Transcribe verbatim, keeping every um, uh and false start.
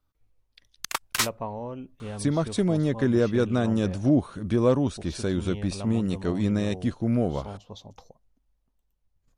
Ці магчыма некалі аб'яднанне двух беларускіх саюзаў пісьменнікаў і на якіх умовах?